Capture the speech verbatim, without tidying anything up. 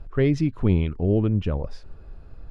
Crazy queen, old and jealous.